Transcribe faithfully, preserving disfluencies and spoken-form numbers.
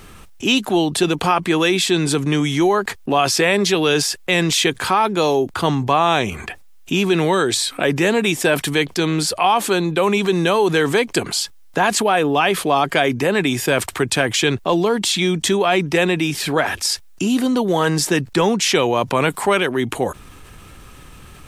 equal to the populations of New York, Los Angeles, and Chicago combined. Even worse, identity theft victims often don't even know they're victims. That's why LifeLock Identity Theft Protection alerts you to identity threats, even the ones that don't show up on a credit report.